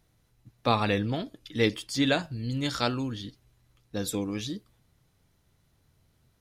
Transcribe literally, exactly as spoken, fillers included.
Parallèlement, il a étudié la minéralogie, la zoologie,